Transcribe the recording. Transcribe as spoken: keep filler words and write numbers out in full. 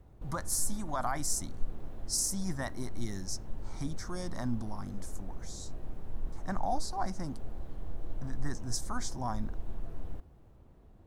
But see what I see. See that it is hatred and blind force. And also, I think th this, this first line,